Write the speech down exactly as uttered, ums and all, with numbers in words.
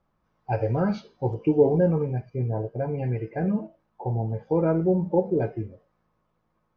Además, obtuvo una nominación al Grammy americano como mejor álbum pop latino.